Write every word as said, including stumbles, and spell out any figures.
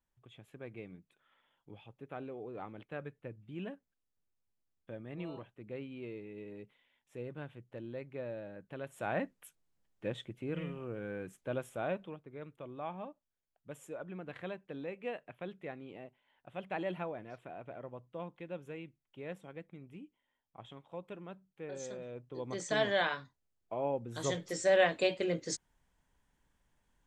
ما كنتش هسيبها جامد. وحطيت عليه، عملتها بالتتبيله فماني، اه. ورحت جاي آه، سايبها في التلاجة ثلاث ساعات. مبقاش كتير. مم. ثلاث ساعات ورحت جاي مطلعها. بس قبل ما ادخلها التلاجة قفلت يعني آه، قفلت عليها الهواء يعني، ف- ف- ربطتها كده بزي اكياس وحاجات من دي، عشان خاطر ما عشان ت- تبقى مكتومة. تسرع. اه عشان بالظبط. تسرع حكاية الامتصاص.